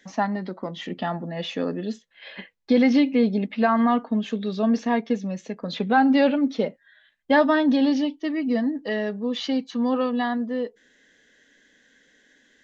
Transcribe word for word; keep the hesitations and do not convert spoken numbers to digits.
Seninle de konuşurken bunu yaşıyor olabiliriz. Gelecekle ilgili planlar konuşulduğu zaman biz herkes meslek konuşuyor. Ben diyorum ki ya ben gelecekte bir gün e, bu şey Tomorrowland'i